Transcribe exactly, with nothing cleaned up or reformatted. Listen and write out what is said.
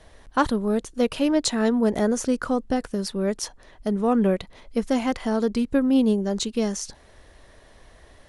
Afterward, there came a time when Annesley called back those words and wondered if they had held a deeper meaning than she guessed.